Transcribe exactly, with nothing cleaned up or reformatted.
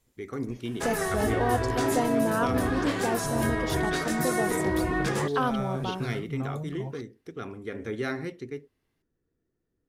Der Quellort hat seinen Namen wie die gleichnamige Stadt von Gewässern, Amorbach. Ngày trên đảo Philippines, tức là mình dành thời gian hết cho cái